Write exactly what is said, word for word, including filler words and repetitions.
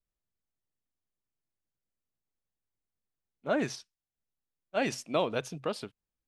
Nice. Nice. No, that's impressive.